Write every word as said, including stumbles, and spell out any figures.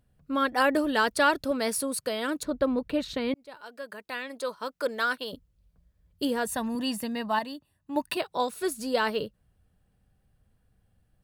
मां ॾाढो लाचारु थो महसूसु कयां छो त मूंखे शयुनि जा अघ घटाइण जो हक़ नाहे। इहा समूरी ज़िमेवारी मुख्य आफ़ीस जी आहे।